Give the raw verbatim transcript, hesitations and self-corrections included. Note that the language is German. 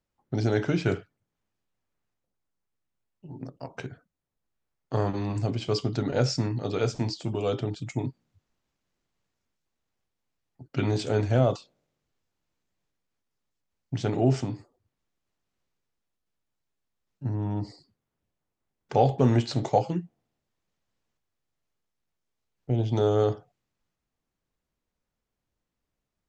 Bin ich in der Küche? Na, okay. Ähm, habe ich was mit dem Essen, also Essenszubereitung zu tun? Bin ich ein Herd? Bin ich ein Ofen? Hm, braucht man mich zum Kochen? Bin ich eine,